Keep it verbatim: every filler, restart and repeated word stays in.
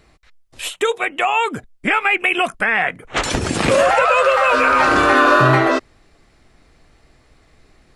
Stupid dog! You made me look bad!